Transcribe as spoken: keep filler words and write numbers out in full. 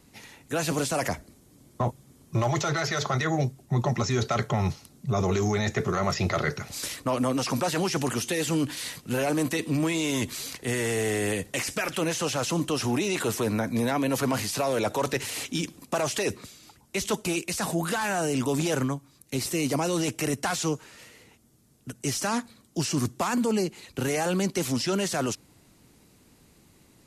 Gracias por estar acá. No, no muchas gracias, Juan Diego. Muy complacido estar con la W en este programa Sin Carreta. No, no, nos complace mucho porque usted es un realmente muy eh, experto en estos asuntos jurídicos, fue ni nada menos fue magistrado de la Corte. Y para usted, esto que esta jugada del gobierno, este llamado decretazo, está usurpándole realmente funciones a los